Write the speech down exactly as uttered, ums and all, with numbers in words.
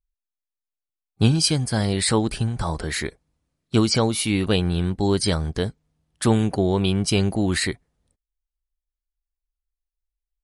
您现在收听到的是由肖旭为您播讲的中国民间故事